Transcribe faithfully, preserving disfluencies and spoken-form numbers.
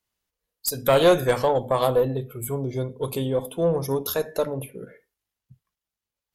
Cette période verra en parallèle l'éclosion de jeunes hockeyeurs tourangeaux très talentueux.